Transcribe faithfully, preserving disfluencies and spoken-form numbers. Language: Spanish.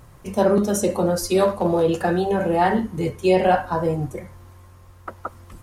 Esta ruta se conoció como el Camino Real de Tierra Adentro.